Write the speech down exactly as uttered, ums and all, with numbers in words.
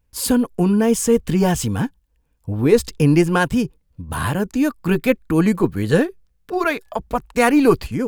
सन् उन्नाइस सय त्रियासीमा वेस्ट इन्डिजमाथि भारतीय क्रिकेट टोलीको विजय पुरै अपत्यारिलो थियो!